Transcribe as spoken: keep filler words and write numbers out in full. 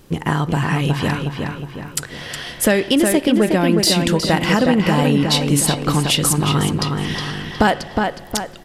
our behaviour. So in so a second in we're, a second going we're going to talk about how to engage this subconscious mind. mind. But, but, but